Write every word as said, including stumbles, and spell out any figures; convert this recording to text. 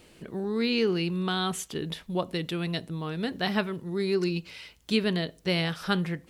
really mastered what they're doing at the moment. They haven't really given it their one hundred